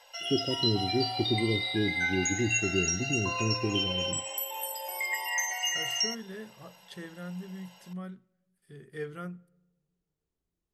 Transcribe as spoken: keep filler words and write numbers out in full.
İşte tatmin edici, sıkıcı besleyici gibi hissediyorum. Bilmiyorum, sana şöyle geldi. Ya şöyle, çevrende büyük ihtimal e, evren